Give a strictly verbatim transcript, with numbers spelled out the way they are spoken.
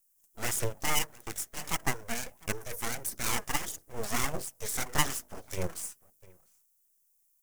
La ciutat explica també en diferents teatres, museus i centres esportius.